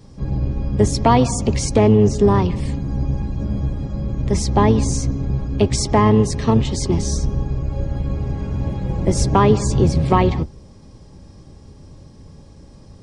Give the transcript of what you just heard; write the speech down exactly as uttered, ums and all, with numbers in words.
The spice extends life. The spice expands consciousness. The spice is vital.